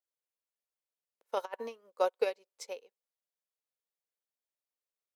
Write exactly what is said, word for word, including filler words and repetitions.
Forretningen godtgør dit tab.